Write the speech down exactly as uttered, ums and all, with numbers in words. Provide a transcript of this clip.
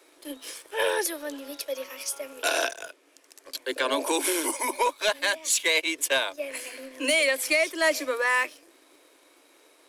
Zo van die, weet je, bij die rare stem. Uh, ik kan ook horen scheten. Nee, dat scheiten laat je maar weg.